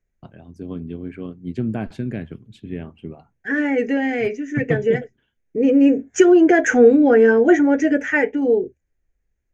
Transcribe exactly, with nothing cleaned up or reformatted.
啊，然后最后你就会说你这么大声干什么？是这样是吧？哎，对，就是感觉你你就应该宠我呀，为什么这个态度